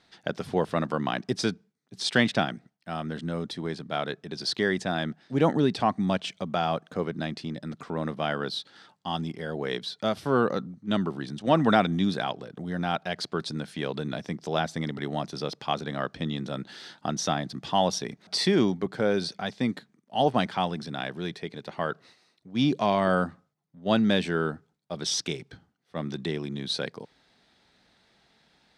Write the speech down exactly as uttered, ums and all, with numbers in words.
at the forefront of our mind. It's a it's a strange time. Um, there's no two ways about it. It is a scary time. We don't really talk much about COVID nineteen and the coronavirus on the airwaves uh, for a number of reasons. One, we're not a news outlet. We are not experts in the field, and I think the last thing anybody wants is us positing our opinions on on science and policy. Two, because I think all of my colleagues and I have really taken it to heart. We are one measure of escape from the daily news cycle.